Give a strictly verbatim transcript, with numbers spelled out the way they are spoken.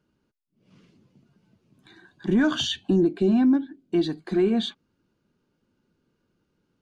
Rjochts yn de keamer is it kreas.